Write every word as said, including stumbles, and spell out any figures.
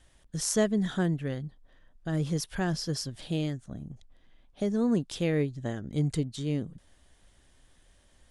The seven hundred, by his process of handling, had only carried them into June.